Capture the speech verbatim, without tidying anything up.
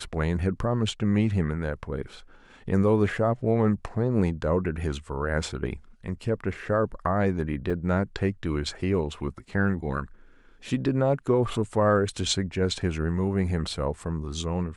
explained, had promised to meet him in that place, and though the shopwoman plainly doubted his veracity, and kept a sharp eye that he did not take to his heels with the cairngorm, she did not go so far as to suggest his removing himself from the zone of